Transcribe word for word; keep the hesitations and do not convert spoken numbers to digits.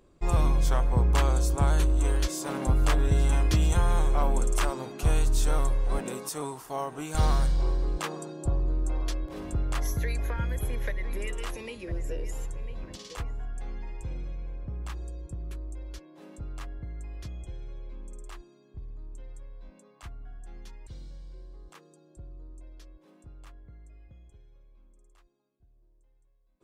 Chop a buzz like years, send them infinity and beyond. I would tell them catch up, but they too far behind. Street pharmacy for the dealers and the users.